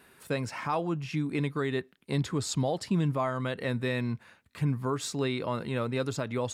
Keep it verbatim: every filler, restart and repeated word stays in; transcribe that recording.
things, how would you integrate it into a small team environment? And then conversely, on you know on the other side, you also